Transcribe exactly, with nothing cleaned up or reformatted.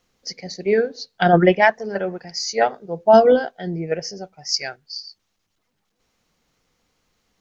Els caçadors han obligat a la reubicació del poble en diverses ocasions.